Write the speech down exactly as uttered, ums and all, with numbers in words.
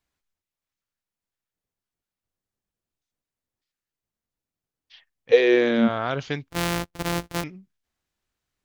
إيه عارف انت.